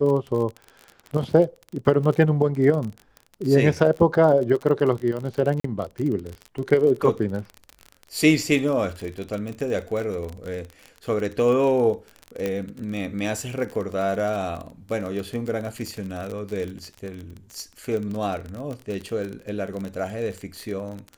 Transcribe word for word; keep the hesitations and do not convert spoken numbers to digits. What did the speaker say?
o no sé, pero no tiene un buen guión. Y sí. En esa época yo creo que los guiones eran imbatibles. ¿Tú qué, qué opinas? Sí, sí, no, estoy totalmente de acuerdo. Eh, sobre todo eh, me, me hace recordar a... Bueno, yo soy un gran aficionado del, del film noir, ¿no? De hecho, el, el largometraje de ficción